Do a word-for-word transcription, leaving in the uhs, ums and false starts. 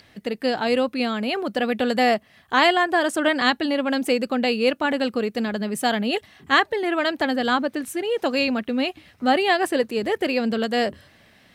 இதற்கு ஐரோப்பிய ஆணையம் உத்தரவிட்டுள்ளது. அயர்லாந்து அரசுடன் ஆப்பிள் நிறுவனம் செய்து கொண்ட ஏற்பாடுகள் குறித்து நடந்த விசாரணையில் ஆப்பிள் நிறுவனம் தனது லாபத்தில் சிறிய தொகையை மட்டுமே வரியாக செலுத்தியது தெரியவந்துள்ளது.